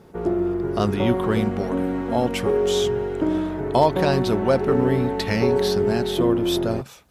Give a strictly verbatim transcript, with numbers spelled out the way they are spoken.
on the Ukraine border, all troops, all kinds of weaponry, tanks, and that sort of stuff.